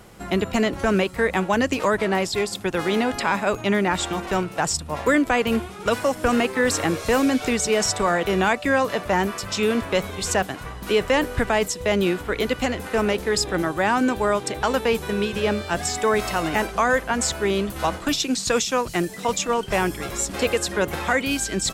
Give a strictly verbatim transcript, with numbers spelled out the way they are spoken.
independent filmmaker and one of the organizers for the Reno Tahoe International Film Festival. We're inviting local filmmakers and film enthusiasts to our inaugural event, June fifth through seventh. The event provides a venue for independent filmmakers from around the world to elevate the medium of storytelling and art on screen while pushing social and cultural boundaries. Tickets for the parties and